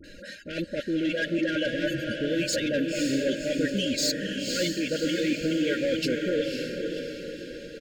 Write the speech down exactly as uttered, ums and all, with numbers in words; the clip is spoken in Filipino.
Ang patuloy na nilalabas doon sa ilang rural properties. Ayon kay W A Premier Roger Cook,